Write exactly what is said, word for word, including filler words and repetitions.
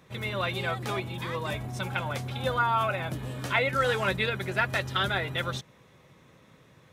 Me, like, you know, could you do like some kind of like peel out, and I didn't really want to do that because at that time I had never